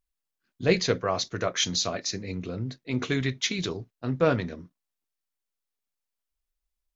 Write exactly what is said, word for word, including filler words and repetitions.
Later brass production sites in England included Cheadle and Birmingham.